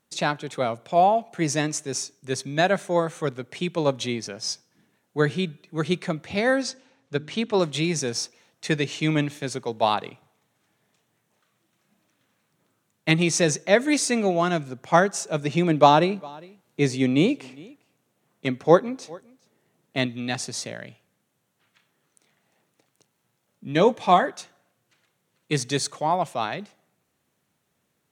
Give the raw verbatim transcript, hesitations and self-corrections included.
chapter twelve, Paul presents this, this metaphor for the people of Jesus, where he, where he compares the people of Jesus to the human physical body. And he says every single one of the parts of the human body is unique, important, and necessary. No part is disqualified